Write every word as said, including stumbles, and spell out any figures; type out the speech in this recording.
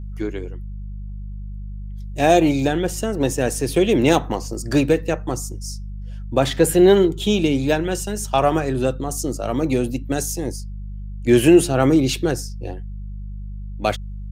görüyorum. Eğer ilgilenmezseniz mesela size söyleyeyim ne yapmazsınız? Gıybet yapmazsınız. Başkasınınkiyle ilgilenmezseniz harama el uzatmazsınız. Harama göz dikmezsiniz. Gözünüz harama ilişmez yani. Baş